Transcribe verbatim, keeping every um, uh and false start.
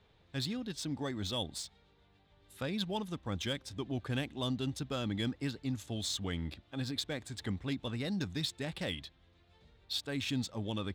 has yielded some great results. Phase one of the project that will connect London to Birmingham is in full swing and is expected to complete by the end of this decade. Stations are one of the